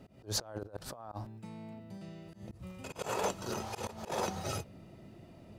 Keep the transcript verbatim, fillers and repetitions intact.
other side of that file.